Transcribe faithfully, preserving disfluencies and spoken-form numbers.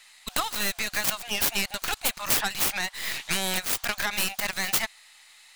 budowy biogazowni już niejednokrotnie poruszaliśmy w programie Interwencja.